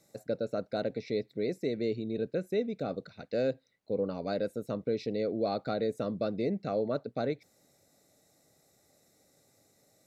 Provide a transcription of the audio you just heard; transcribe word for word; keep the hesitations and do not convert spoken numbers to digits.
ගත සත්කාරක ක්ෂේත්‍රයේ සේවයෙහි නිරත සේවිකාවක හට කොරෝනා වෛරස් සම්ප්‍රේෂණය වූ ආකාරය සම්බන්ධයෙන් තවමත් පරීක්ෂා